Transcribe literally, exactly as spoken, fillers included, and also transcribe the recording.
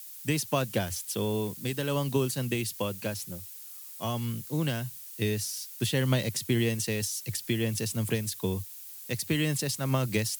Days Podcast. So, may dalawang goals ang Days Podcast, no? Um, una is to share my experiences, experiences ng friends ko, experiences ng mga guests